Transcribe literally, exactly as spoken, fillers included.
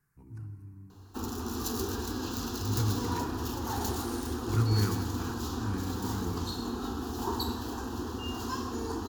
겁니다. 어려보네요.